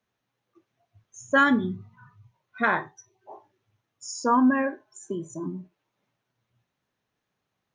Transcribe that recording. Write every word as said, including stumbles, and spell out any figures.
Sunny, hot, summer season.